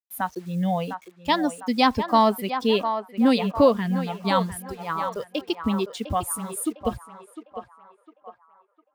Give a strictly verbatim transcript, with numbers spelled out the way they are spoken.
di noi, che hanno studiato cose che noi ancora non abbiamo studiato e che quindi ci possono supportare